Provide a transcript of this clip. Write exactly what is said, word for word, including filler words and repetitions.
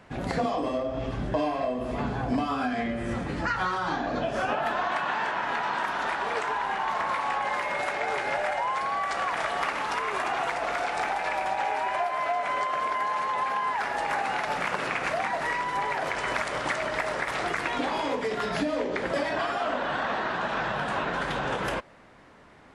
color of my eyes.